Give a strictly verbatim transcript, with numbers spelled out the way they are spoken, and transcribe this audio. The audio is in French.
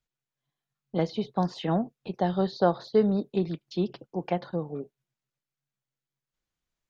La suspension est à ressort semi-elliptique aux quatre roues.